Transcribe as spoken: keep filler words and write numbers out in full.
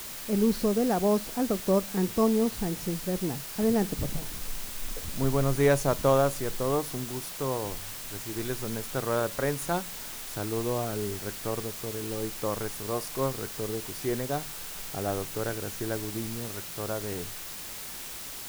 el uso de la voz al doctor Antonio Sánchez Bernal. Adelante, por favor. Muy buenos días a todas y a todos. Un gusto recibirles en esta rueda de prensa. Saludo al rector doctor Eloy Torres Orozco, rector de Cusiénega, a la doctora Graciela Gudiño, rectora de